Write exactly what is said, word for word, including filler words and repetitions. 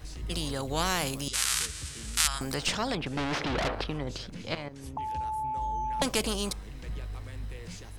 why the um, the challenge means the opportunity, and getting into